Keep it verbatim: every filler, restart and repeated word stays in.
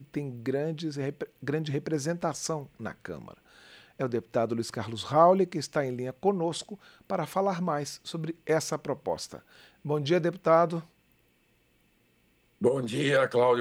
tem grandes, rep, grande representação na Câmara. É o deputado Luiz Carlos Rauli, que está em linha conosco para falar mais sobre essa proposta. Bom dia, deputado. Bom dia, Cláudio.